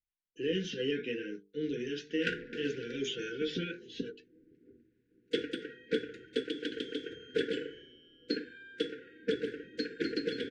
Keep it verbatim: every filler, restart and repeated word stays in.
Lehen saiakeran ondo idaztea ez da gauza erraza izaten.